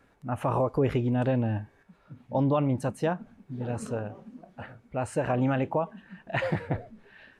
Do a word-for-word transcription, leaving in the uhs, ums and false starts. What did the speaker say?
Nafarroako erreginaren uh, ondoan mintzatzea, beraz, uh, placer animalekoa.